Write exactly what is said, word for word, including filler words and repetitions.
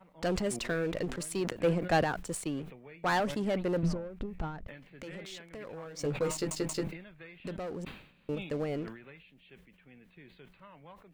Dantes turned and perceived that they had got out to sea. While he had been absorbed in thought, they had shipped their oars and hoisted the boat was the wind. The relationship between the two. So, Tom, welcome.